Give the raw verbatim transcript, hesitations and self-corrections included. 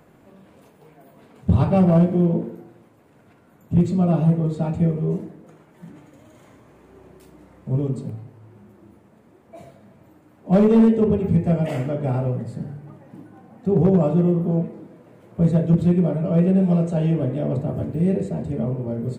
भाका भएको फिक्समा राखेको साथीहरू हुनुहुन्छ। अहिले नै त्यो पनि फिर्ता गर्न हामीलाई गाह्रो हुन्छ। त्यो हो हजुरहरूको पैसा डुब्छ कि भनेर अहिले नै मलाई चाहियो भन्ने अवस्था पनि धेरै साथीहरू आउनु भएको छ।